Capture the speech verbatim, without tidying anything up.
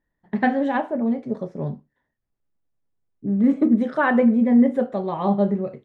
انا مش عارفه الاغنيه تبقى خسران. دي, دي قاعده جديده الناس طلعوها دلوقتي.